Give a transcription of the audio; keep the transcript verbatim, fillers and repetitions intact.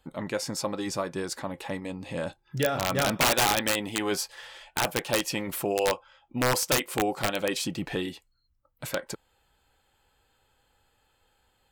I'm guessing some of these ideas kind of came in here. Yeah, um, yeah. And by that I mean he was advocating for more stateful kind of H T T P effectively.